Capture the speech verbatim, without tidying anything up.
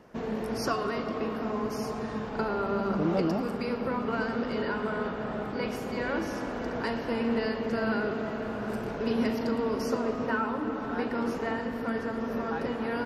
solve it because uh, it could be a problem in our next years. I think that uh, we have to solve it now because then, for example, for ten years